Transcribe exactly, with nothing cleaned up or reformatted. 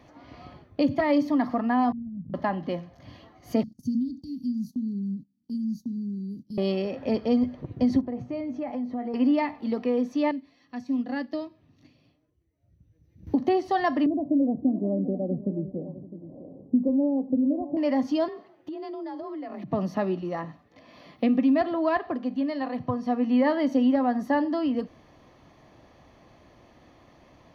Esta es una jornada muy importante. Se, se nota en su, en, su, eh, en, en su presencia, en su alegría, y lo que decían hace un rato, ustedes son la primera generación que va a integrar este liceo. Y como primera generación tienen una doble responsabilidad. En primer lugar, porque tienen la responsabilidad de seguir avanzando y de